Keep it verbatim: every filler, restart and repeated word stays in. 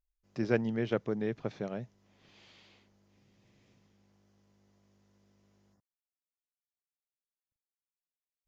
Tes animés japonais préférés?